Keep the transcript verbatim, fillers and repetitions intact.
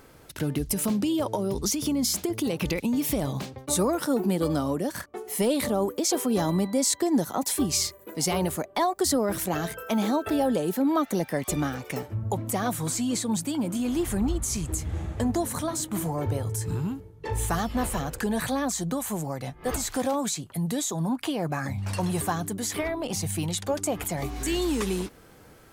Producten van BioOil zitten een stuk lekkerder in je vel. Zorghulpmiddel nodig? Vegro is er voor jou met deskundig advies. We zijn er voor elke zorgvraag en helpen jouw leven makkelijker te maken. Op tafel zie je soms dingen die je liever niet ziet. Een dof glas bijvoorbeeld. Huh? Vaat na vaat kunnen glazen doffer worden. Dat is corrosie en dus onomkeerbaar. Om je vaat te beschermen is er Finish Protector. tien juli.